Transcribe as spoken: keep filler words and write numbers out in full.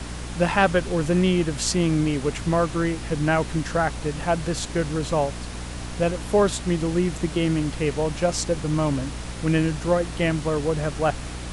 The habit or the need of seeing me, which Marguerite had now contracted, had this good result, that it forced me to leave the gaming table just at the moment when an adroit gambler would have left